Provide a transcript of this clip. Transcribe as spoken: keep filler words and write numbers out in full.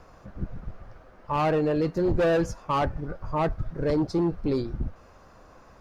Or in a little girl's heart, heart-wrenching plea.